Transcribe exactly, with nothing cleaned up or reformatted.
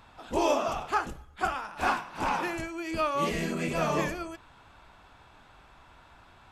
Ha, ha, ha, ha. Here we go. Here we go. Here